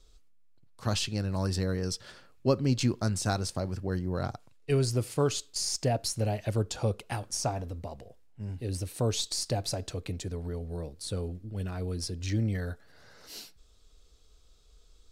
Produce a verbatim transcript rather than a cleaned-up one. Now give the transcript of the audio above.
crushing it in all these areas. What made you unsatisfied with where you were at? It was the first steps that I ever took outside of the bubble. Mm. It was the first steps I took into the real world. So when I was a junior,